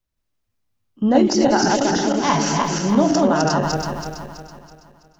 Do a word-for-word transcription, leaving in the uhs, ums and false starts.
Notice that function S is not allowed to